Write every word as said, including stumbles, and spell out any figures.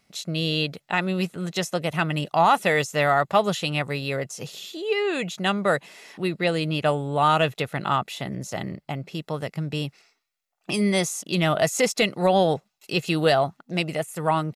need, I mean, we just look at how many authors there are publishing every year. It's a huge number. We really need a lot of different options and, and people that can be in this, you know, assistant role, if you will. Maybe that's the wrong